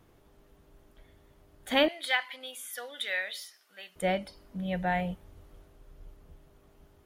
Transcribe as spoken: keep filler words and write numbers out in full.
Ten Japanese soldiers lay dead nearby.